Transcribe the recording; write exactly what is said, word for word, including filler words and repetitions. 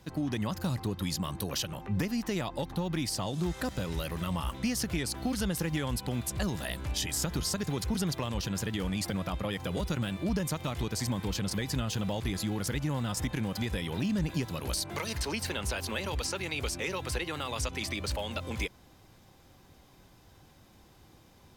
Ūdeņu atkārtotu izmantošanu. devītajā oktobrī Saldu Kapelleru namā. Piesakies kurzemesreģions punkts el vē. Šis saturs sagatavots Kurzemes plānošanas reģiona īstenotā projekta Waterman ūdens atkārtotas izmantošanas veicināšana Baltijas jūras reģionā, stiprinot vietējo līmeni ietvaros. Projekts līdzfinansēts no Eiropas Savienības, Eiropas Reģionālās attīstības fonda un tie